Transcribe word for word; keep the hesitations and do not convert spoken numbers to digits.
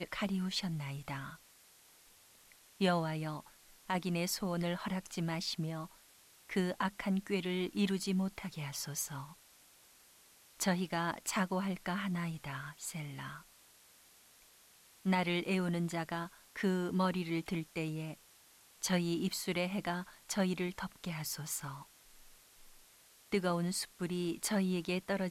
가리우셨나이다. 여호와여, 악인의 소원을 허락지 마시며 그 악한 꾀를 이루지 못하게 하소서. 저희가 자고할까 하나이다. 셀라. 나를 애우는 자가 그 머리를 들 때에 저희 입술의 해가 저희를 덮게 하소서. 뜨거운 숯불이 저희에게 떨어지게